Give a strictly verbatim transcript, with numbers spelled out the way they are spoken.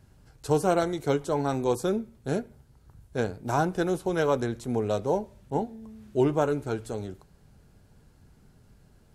저 사람이 결정한 것은 예? 예, 나한테는 손해가 될지 몰라도 어? 음. 올바른 결정일 거.